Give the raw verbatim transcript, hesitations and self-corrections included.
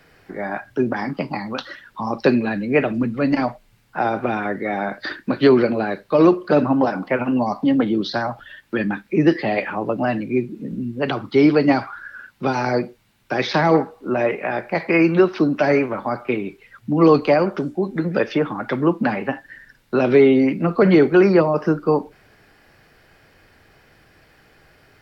uh, tư bản chẳng hạn, họ từng là những cái đồng minh với nhau, uh, và uh, mặc dù rằng là có lúc cơm không làm canh không ngọt, nhưng mà dù sao về mặt ý thức hệ họ vẫn là những cái, những cái đồng chí với nhau. Và tại sao lại uh, các cái nước phương Tây và Hoa Kỳ muốn lôi kéo Trung Quốc đứng về phía họ trong lúc này đó, là vì nó có nhiều cái lý do thưa cô.